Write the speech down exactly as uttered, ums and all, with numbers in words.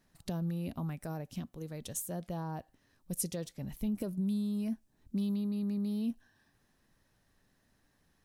on me. Oh my God, I can't believe I just said that. What's the judge going to think of me? Me, me, me, me, me.